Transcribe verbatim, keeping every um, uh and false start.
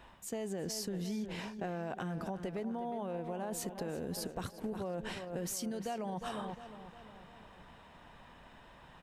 seize se vit euh, un grand événement, euh, voilà, cette, euh, ce parcours euh, synodal en...